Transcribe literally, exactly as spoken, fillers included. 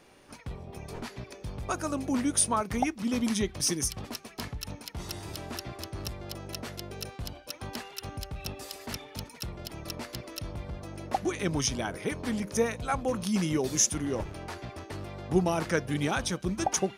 Bakalım bu lüks markayı bilebilecek misiniz? Bu emojiler hep birlikte Lamborghini'yi oluşturuyor. Bu marka dünya çapında çok